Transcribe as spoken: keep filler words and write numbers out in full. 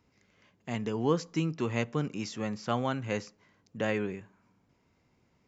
and the worst thing to happen is when someone has diarrhoea